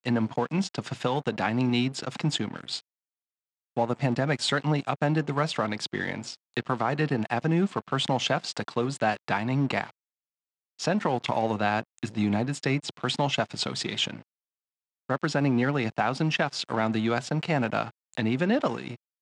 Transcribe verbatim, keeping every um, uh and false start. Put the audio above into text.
in importance to fulfill the dining needs of consumers. While the pandemic certainly upended the restaurant experience, it provided an avenue for personal chefs to close that dining gap. Central to all of that is the United States Personal Chef Association. Representing nearly a thousand chefs around the U S and Canada, and even Italy,